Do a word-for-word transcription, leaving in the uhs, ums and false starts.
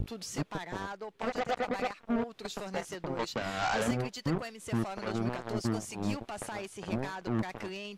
tudo separado ou pode até trabalhar com outros fornecedores. Você acredita que o M C Fórum dois mil e quatorze conseguiu passar esse recado para clientes